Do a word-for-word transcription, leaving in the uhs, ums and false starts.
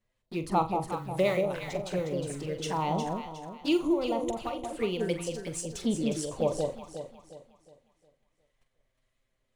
You talk often very much at your ease, dear child, you who are left quite free amidst this tedious court.